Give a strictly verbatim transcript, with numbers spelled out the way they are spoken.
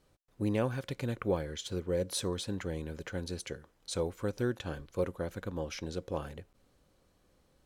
We now have to connect wires to the red source and drain of the transistor, so for a third time, photographic emulsion is applied.